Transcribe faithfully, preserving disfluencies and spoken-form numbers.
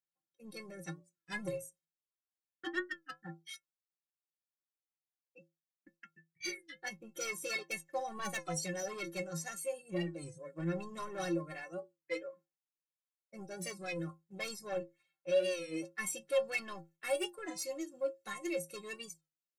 ¿En quién pensamos? Andrés. Así que sí, el que es como más apasionado y el que nos hace ir al béisbol. Bueno, a mí no lo ha logrado, pero entonces, bueno, béisbol. Eh, así que bueno, hay decoraciones muy padres que yo he visto.